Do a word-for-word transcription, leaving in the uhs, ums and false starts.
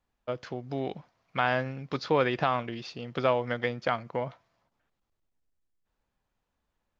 呃徒步，蛮不错的一趟旅行，不知道我有没有跟你讲过。